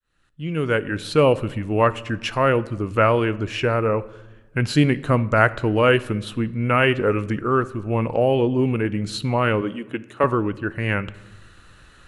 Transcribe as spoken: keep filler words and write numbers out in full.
You know that yourself if you've watched your child through the valley of the shadow and seen it come back to life and sweep night out of the earth with one all-illuminating smile that you could cover with your hand.